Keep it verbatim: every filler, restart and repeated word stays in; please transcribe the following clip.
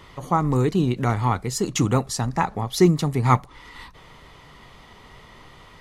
Khoa mới thì đòi hỏi cái sự chủ động sáng tạo của học sinh trong việc học.